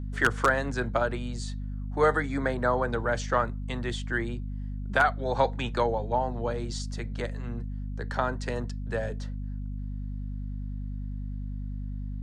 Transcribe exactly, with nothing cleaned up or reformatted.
if your friends and buddies, whoever you may know in the restaurant industry, that will help me go a long ways to getting the content that